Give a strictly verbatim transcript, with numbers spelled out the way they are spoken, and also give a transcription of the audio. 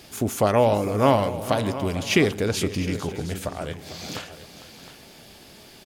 fuffarolo, no? Fai le tue ricerche, adesso ti dico come fare.